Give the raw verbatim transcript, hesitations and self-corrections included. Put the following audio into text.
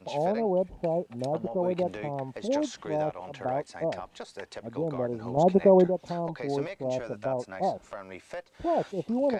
on our website, magic dot com is just screw that onto right side top, just a typical Again, garden hose connector. Okay, so making sure that that's nice and firmly fit. Plus, if you want to